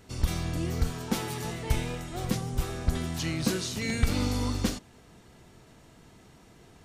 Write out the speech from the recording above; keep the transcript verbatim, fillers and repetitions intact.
Jesus, you